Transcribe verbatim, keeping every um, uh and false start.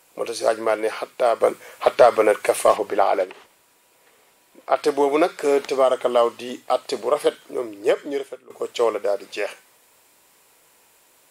moo tax si ajmal ne xattaa ban xattaa banat kafaahu bil alami atte boobu nag tabaarakallaahu di atte bu rafet ñoom ñëpp ñu rafetlu ko coow la daal di jeex